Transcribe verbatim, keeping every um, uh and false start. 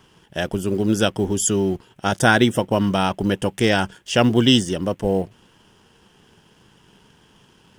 eh, kuzungumza kuhusu uh, taarifa kwamba kumetokea shambulizi ambapo